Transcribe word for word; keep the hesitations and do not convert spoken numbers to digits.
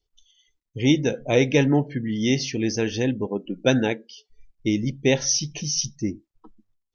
Reed a également publié sur les algèbres de Banach et l'hypercyclicité.